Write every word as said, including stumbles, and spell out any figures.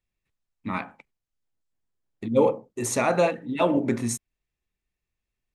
معاك. اللي هو السعاده لو بتس...